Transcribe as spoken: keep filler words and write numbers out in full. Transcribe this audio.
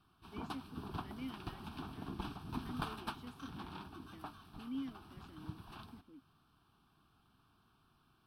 ದೇಶಕ್ಕೆ ಮನೆ ಅಲ್ಲಾಡಿಸಿದ ಅಂದು ಯಶಸ್ಸು ಕಾಣುತ್ತಿದ್ದ ಕೊನೆಯ ಅವಕಾಶವನ್ನು ತಪ್ಪಿಹೋಯಿತು.